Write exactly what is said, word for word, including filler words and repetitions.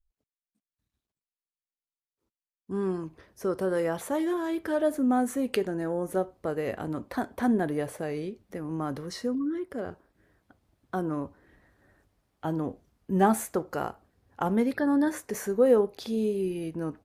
うん、そう、ただ野菜が相変わらずまずいけどね、大雑把で、あの、た単なる野菜でもまあどうしようもないから、あの、あの、ナスとか、アメリカのナスってすごい大きいの